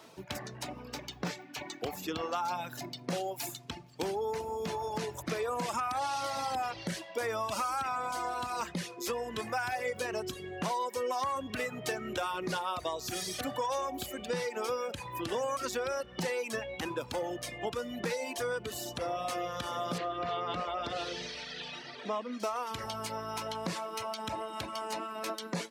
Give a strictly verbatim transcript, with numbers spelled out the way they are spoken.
Of je laag of hoog. P O H, P O H. Zonder mij werd het halve land blind. En daarna was hun toekomst verdwenen. Verloren ze tenen en de hoop op een beter bestaan. Wat een baan.